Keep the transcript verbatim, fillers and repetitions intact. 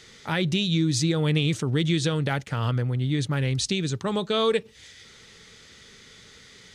I D U Z O N E for riduzone dot com. And when you use my name, Steve, as a promo code,